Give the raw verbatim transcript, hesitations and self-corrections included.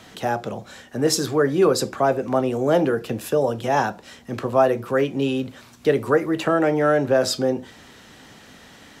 capital. And this is where you as a private money lender can fill a gap and provide a great need, get a great return on your investment,